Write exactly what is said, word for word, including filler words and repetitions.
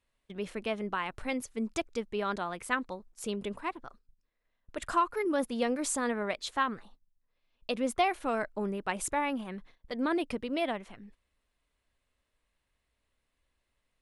To be forgiven by a prince vindictive beyond all example seemed incredible. But Cochrane was the younger son of a rich family. It was therefore only by sparing him that money could be made out of him.